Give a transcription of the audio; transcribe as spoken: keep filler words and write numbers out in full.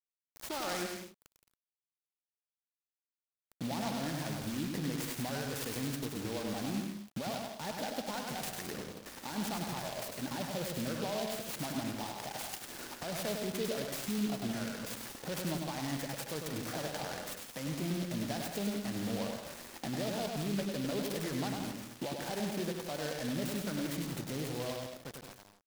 Sorry. Want to learn how you can make smarter decisions with your money? Well, I've got the podcast for you. I'm Sean Piles, and I host NerdWallet's Smart Money Podcast. Our show features a team of nerds, personal finance experts in credit cards, banking, investing, and more. And they'll help you make the most of your money while cutting through the clutter and misinformation in today's world